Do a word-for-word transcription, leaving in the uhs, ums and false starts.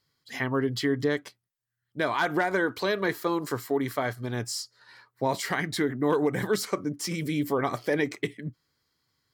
hammered into your dick. No, I'd rather play on my phone for forty-five minutes while trying to ignore whatever's on the T V for an authentic